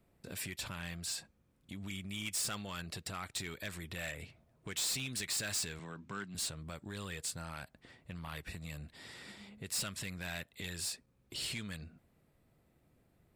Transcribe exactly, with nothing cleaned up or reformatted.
a few times, we need someone to talk to every day, which seems excessive or burdensome, but really it's not, in my opinion. It's something that is human.